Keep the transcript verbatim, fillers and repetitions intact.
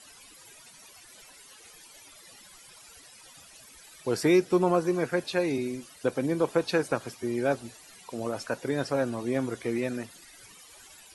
Pues sí, tú nomás dime fecha y dependiendo fecha es la festividad, como las Catrinas ahora en noviembre que viene.